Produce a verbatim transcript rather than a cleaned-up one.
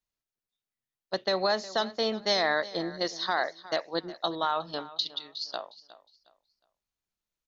But there was something there in his heart that wouldn't allow him to do so.